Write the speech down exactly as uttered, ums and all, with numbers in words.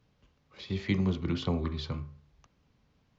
все фильмы с брюсом уиллисом